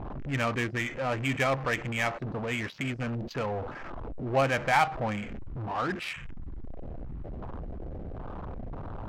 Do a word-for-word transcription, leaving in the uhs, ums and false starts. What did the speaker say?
you know, there's a, a huge outbreak and you have to delay your season till what at that point, March?